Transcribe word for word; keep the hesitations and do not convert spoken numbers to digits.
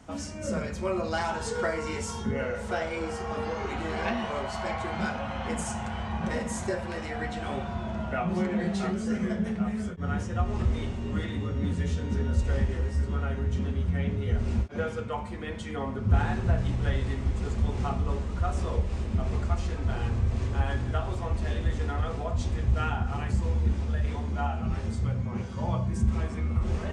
So it's one of the loudest, craziest yeah. phase of what we do or spectrum, but it's it's definitely the original. Absolutely, absolutely, absolutely. When I said I want to meet really good musicians in Australia, this is when I originally came here. There's a documentary on the band that he played in, which was called Pablo Picasso, a percussion band, and that was on television, and I watched it that, and I saw him play on that, and I just went, my God, this guy's incredible.